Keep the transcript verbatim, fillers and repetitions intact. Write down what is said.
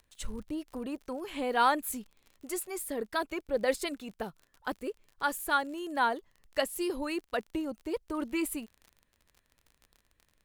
ਛੋਟੀ ਕੁੜੀ ਤੋਂ ਹੈਰਾਨ ਸੀ ਜਿਸ ਨੇ ਸੜਕਾਂ 'ਤੇ ਪ੍ਰਦਰਸ਼ਨ ਕੀਤਾ ਅਤੇ ਆਸਾਨੀ ਨਾਲ ਕੱਸੀ ਹੋਈ ਪੱਟੀ ਉੱਤੇ ਤੁਰਦੀ ਸੀ।